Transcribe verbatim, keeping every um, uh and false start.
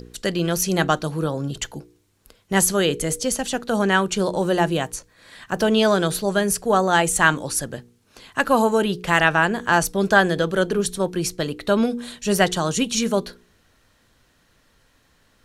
Vtedy nosí na batohu roľničku. Na svojej ceste sa však toho naučil oveľa viac. A to nie len o Slovensku, ale aj sám o sebe. Ako hovorí, karavan a spontánne dobrodružstvo prispeli k tomu, že začal žiť život